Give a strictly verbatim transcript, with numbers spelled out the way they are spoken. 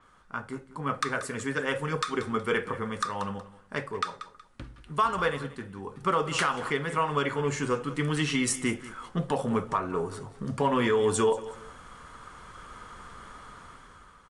anche come applicazione sui telefoni oppure come vero e proprio metronomo. Eccolo qua. Vanno bene tutti e due, però diciamo che il metronomo è riconosciuto a tutti i musicisti un po' come palloso, un po' noioso.